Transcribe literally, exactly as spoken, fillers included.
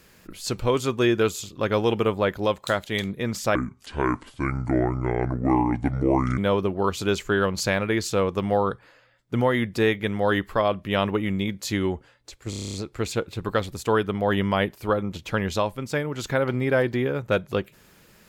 supposedly there's like a little bit of like Lovecraftian insight type thing going on, where the more you know, the worse it is for your own sanity. So the more the more you dig and more you prod beyond what you need to to, pres- pres- to progress with the story, the more you might threaten to turn yourself insane, which is kind of a neat idea that like